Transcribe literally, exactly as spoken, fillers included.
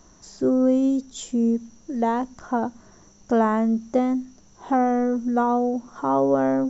雖處勒克蘭登、赫勞、豪爾